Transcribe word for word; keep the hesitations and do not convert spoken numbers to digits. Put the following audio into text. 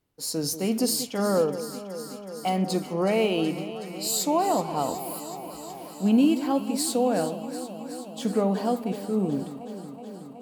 They disturb and degrade soil health. We need healthy soil to grow healthy food.